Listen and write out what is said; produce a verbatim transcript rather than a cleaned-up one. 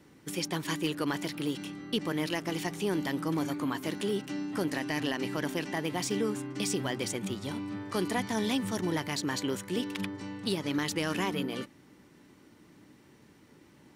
Es tan fácil como hacer clic y poner la calefacción tan cómodo como hacer clic. Contratar la mejor oferta de gas y luz es igual de sencillo. Contrata online Fórmula Gas más Luz Clic y además de ahorrar en el